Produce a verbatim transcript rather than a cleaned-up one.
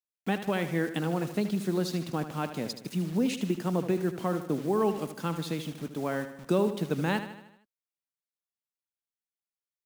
Matt Dwyer here, and I want to thank you for listening to my podcast. If you wish to become a bigger part of the world of Conversations with Dwyer, go to the Matt